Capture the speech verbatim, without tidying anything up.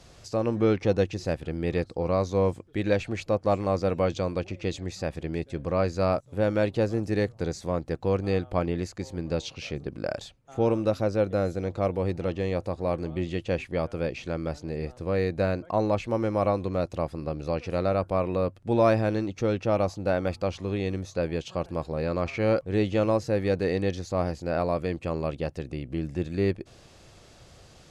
Pakistanın bu ölkədəki səfiri Meret Orazov, Birləşmiş Ştatların Azərbaycandakı keçmiş səfiri Matthew Brayza və mərkəzin direktoru Svante Kornel panelist qismində çıxış ediblər. Forumda Xəzər dənizinin karbohidrogen yataqlarının birgə kəşfiyyatı və işlənməsini ehtiva edən anlaşma memorandumu ətrafında müzakirələr aparılıb. Bu layihənin iki ölkə arasında əməkdaşlığı yeni müstəviyə çıxartmaqla yanaşı, regional səviyyədə enerji sahəsinə əlavə imkanlar gətirdiyi bildirilib.